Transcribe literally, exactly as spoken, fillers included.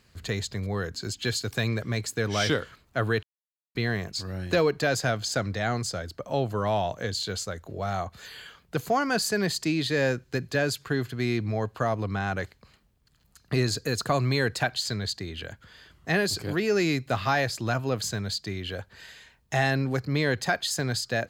of tasting words. It's just a thing that makes their life sure. a rich experience. Right. Though it does have some downsides, but overall, it's just like, wow. The form of synesthesia that does prove to be more problematic is it's called mere touch synesthesia. And it's okay. really the highest level of synesthesia. And with mere touch synesthesia,